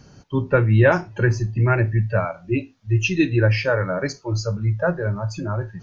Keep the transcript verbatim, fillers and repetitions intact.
Tuttavia, tre settimane più tardi, decide di lasciare la responsabilità della nazionale femminile.